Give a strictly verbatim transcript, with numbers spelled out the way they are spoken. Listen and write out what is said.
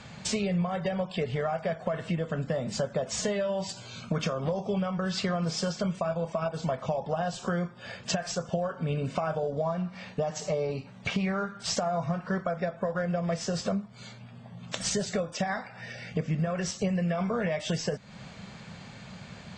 See, in my demo kit here, I've got quite a few different things. I've got sales, which are local numbers here on the system. five oh five is my call blast group. Tech support, meaning five oh one, that's a peer-style hunt group I've got programmed on my system. Cisco T A C, if you notice in the number, it actually says